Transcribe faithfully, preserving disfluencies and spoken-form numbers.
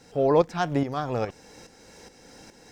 โหรสชาติดีมากเลย